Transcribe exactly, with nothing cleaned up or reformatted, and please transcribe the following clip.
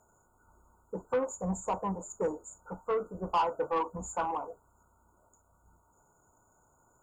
The first and second estates preferred to divide the vote in some way.